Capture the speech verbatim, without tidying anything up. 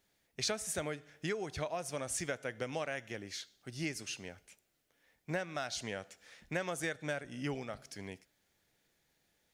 És azt hiszem, hogy jó, hogyha az van a szívetekben ma reggel is, hogy Jézus miatt. Nem más miatt. Nem azért, mert jónak tűnik.